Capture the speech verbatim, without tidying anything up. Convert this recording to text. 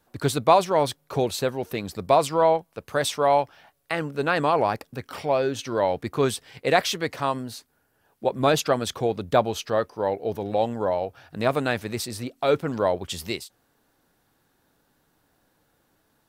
Because the buzz roll is called several things. The buzz roll, the press roll, and the name I like, the closed roll, because it actually becomes what most drummers call the double stroke roll or the long roll. And the other name for this is the open roll, which is this.